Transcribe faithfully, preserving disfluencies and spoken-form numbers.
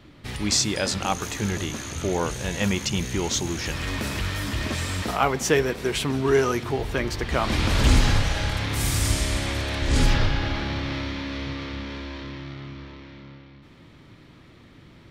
we see as an opportunity for an M eighteen fuel solution? I would say that there's some really cool things to come.